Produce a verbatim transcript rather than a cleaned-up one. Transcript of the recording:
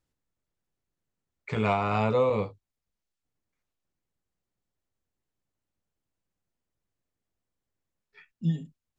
Claro. Y,